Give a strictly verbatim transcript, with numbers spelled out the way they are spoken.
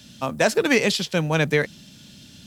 Um, that's going to be an interesting one if they're